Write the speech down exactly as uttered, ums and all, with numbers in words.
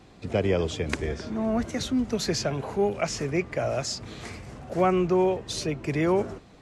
docentes. No, este asunto se zanjó hace décadas cuando se creó